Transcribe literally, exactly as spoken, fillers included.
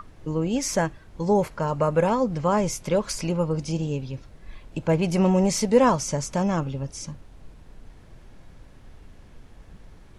Луиса ловко обобрал два из трех сливовых деревьев и, по-видимому, не собирался останавливаться.